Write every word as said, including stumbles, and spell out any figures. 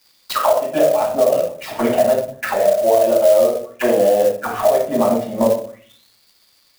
Det bliver bare noget, selvfølgelig kan man klare på allerede øh, nogle frygtelig mange timer.